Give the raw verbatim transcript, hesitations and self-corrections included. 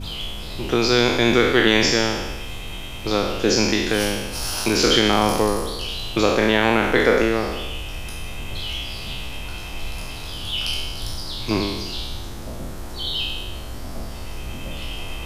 Entonces, en tu experiencia, o sea, ¿te sentiste decepcionado por, o sea, tenías una expectativa? Mm.